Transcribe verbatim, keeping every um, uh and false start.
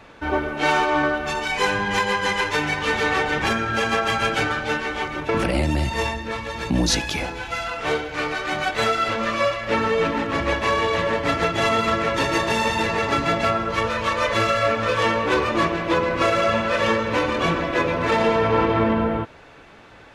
Vreme muzike.